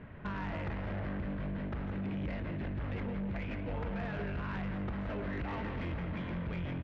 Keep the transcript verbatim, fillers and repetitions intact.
To the end, they will pay for their lives. So long did we wait.